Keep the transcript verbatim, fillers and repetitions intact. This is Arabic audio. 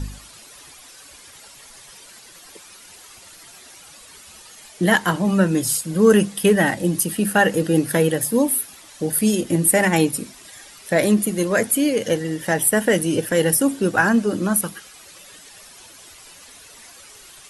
لا، هم مش دورك كده. انت في فرق بين فيلسوف وفي انسان عادي. فانت دلوقتي الفلسفة دي، الفيلسوف بيبقى عنده نسق.